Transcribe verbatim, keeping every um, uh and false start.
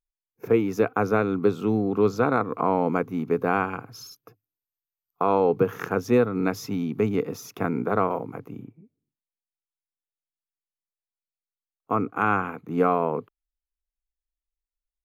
فیض ازل به زور و ضرر آمدی به دست، آب خضر نصیبه اسکندر آمدی. آن عهد یاد